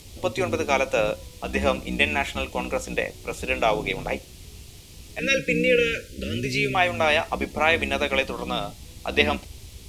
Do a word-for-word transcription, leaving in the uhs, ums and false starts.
മുപ്പത്തിയൊൻപത് കാലത്ത് അദ്ദേഹം ഇന്ത്യൻ നാഷണൽ കോൺഗ്രസിൻ്റെ പ്രസിഡന്റ് ആവുകയുണ്ടായി. എന്നാൽ പിന്നീട് ഗാന്ധിജിയുമായുണ്ടായ അഭിപ്രായ ഭിന്നതകളെ തുടർന്ന് അദ്ദേഹം